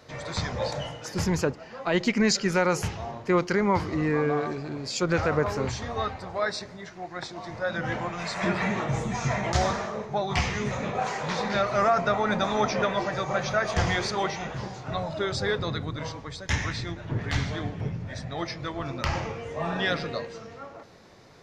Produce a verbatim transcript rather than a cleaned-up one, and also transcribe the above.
сто сімдесят. сто сімдесят. А які книжки зараз ти отримав і що для тебе це? Получил от Васи книжку, попросил Тинтайлер «Реборный смех». Вот, получил. Действительно рад, довольно давно, очень давно хотел прочитать ее. Мне все очень много кто ее советовал, так вот решил почитать, попросил, привезли. Действительно очень доволен, не ожидал.